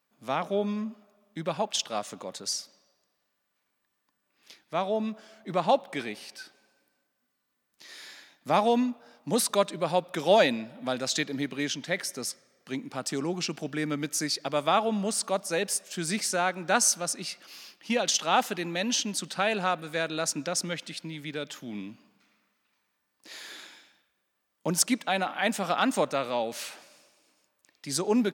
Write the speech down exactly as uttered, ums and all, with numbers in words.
Warum überhaupt Strafe Gottes? Warum überhaupt Gericht? Warum muss Gott überhaupt gereuen? Weil das steht im hebräischen Text, das bringt ein paar theologische Probleme mit sich. Aber warum muss Gott selbst für sich sagen, das, was ich hier als Strafe den Menschen zuteilhabe werden lassen, das möchte ich nie wieder tun? Und es gibt eine einfache Antwort darauf, die so unbekannt